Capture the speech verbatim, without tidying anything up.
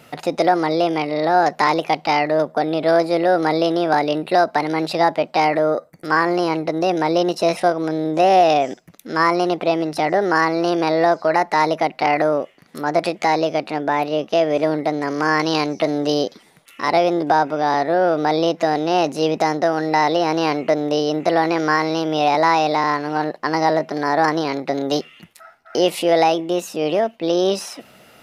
పరిస్థితిలో మళ్ళీ మెడలో తాళి కట్టాడు. కొన్ని రోజులు మల్లిని వాళ్ళ ఇంట్లో పని మనిషిగా పెట్టాడు. మాలిని అంటుంది, మల్లిని చేసుకోకముందే మాలిని ప్రేమించాడు, మాలిని మెడలో కూడా తాళి కట్టాడు, మొదటి తాళి కట్టిన భార్యకే విలువ ఉంటుందమ్మా అని అంటుంది. అరవింద్ బాబు గారు మల్లితోనే జీవితాంతం ఉండాలి అని అంటుంది. ఇంతలోనే మాలిని మీరు ఎలా ఎలా అనగ అనగలుగుతున్నారు అని అంటుంది. If you like this video please